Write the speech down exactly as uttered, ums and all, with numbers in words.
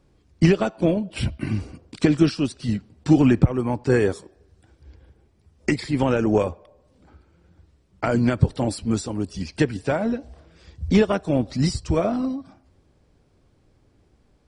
Il raconte quelque chose qui, pour les parlementaires écrivant la loi, a une importance, me semble-t-il, capitale. Il raconte l'histoire